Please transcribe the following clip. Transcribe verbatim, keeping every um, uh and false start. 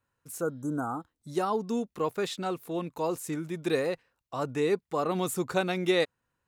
ಕೆಲ್ಸದ್ ದಿನ ಯಾವ್ದೂ ಪ್ರೊಫೆಷನಲ್ ಫೋನ್ ಕಾಲ್ಸ್ ಇಲ್ದಿದ್ರೆ ಅದೇ ಪರಮಸುಖ ನಂಗೆ.